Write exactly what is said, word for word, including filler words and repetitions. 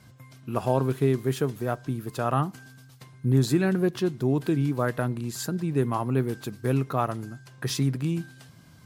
ਲਾਹੌਰ ਵਿਖੇ ਵਿਸ਼ਵ ਵਿਆਪੀ ਵਿਚਾਰਾਂ। ਨਿਊਜ਼ੀਲੈਂਡ ਵਿੱਚ ਦੋ ਧਿਰੀ ਵਾਇਟਾਂਗੀ ਸੰਧੀ ਦੇ ਮਾਮਲੇ ਵਿੱਚ ਬਿੱਲ ਕਾਰਨ ਕਸ਼ੀਦਗੀ।